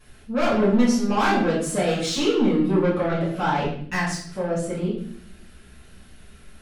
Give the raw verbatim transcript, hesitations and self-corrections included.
What would Miss Marwood say if she knew you were going to fight? Asked Felicity.